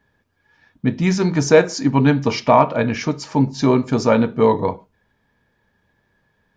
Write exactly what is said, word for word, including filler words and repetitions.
Mit diesem Gesetz übernimmt der Staat eine Schutzfunktion für seine Bürger.